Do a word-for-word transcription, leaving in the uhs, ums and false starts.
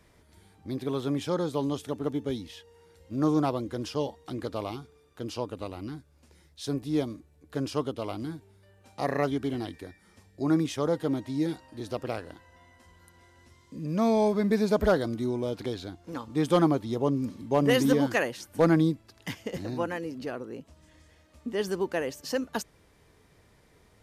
Mentre les emissores del nostre propi país no donaven cançó en català, cançó catalana, sentíem cançó catalana a Ràdio Pirenaica, una emissora que emetia des de Praga. No ben bé des de Praga, em diu la Teresa. No. Des d'on emetia? Bon, bon des dia. De Bucarest. Bona nit. Eh? Bona nit, Jordi. Des de Bucarest. Sem